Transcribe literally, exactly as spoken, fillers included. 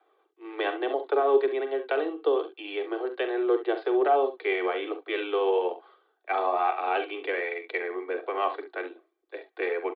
me han demostrado que tienen el talento y es mejor tenerlos ya asegurados que va y los pierdo a, a alguien que, que después me va a afectar. Este, porque